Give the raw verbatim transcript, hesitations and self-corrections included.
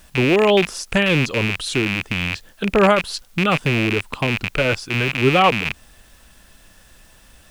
The world stands on absurdities, and perhaps nothing would have come to pass in it without them.